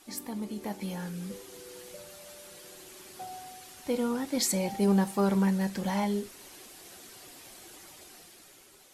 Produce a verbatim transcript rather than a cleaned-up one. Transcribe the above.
esta meditación, pero ha de ser de una forma natural,